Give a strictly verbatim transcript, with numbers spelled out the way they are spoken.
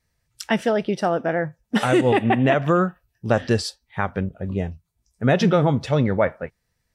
I feel like you tell it better. I will never let this happen again. Imagine going home and telling your wife, like,